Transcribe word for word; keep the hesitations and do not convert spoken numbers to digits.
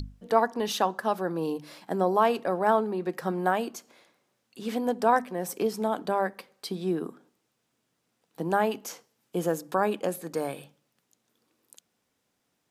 Darkness shall cover me, and the light around me become night. Even the darkness is not dark to you. The night is as bright as the day.